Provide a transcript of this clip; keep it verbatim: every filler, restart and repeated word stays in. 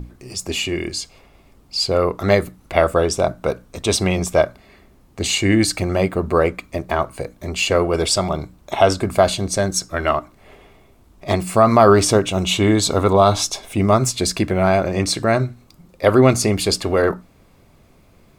is the shoes. So I may have paraphrased that, but it just means that the shoes can make or break an outfit and show whether someone has good fashion sense or not. And from my research on shoes over the last few months, just keeping an eye out on Instagram, everyone seems just to wear